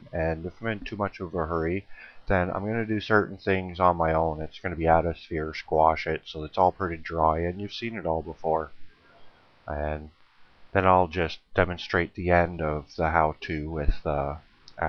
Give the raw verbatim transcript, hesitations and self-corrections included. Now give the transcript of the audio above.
And if I'm in too much of a hurry, then I'm going to do certain things on my own. It's going to be add a sphere, squash it, so it's all pretty dry, and you've seen it all before. And then I'll just demonstrate the end of the how-to with uh,